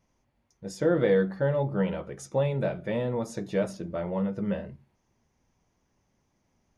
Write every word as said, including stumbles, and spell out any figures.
The surveyor Colonel Greenup explained that Van was suggested by one of the men.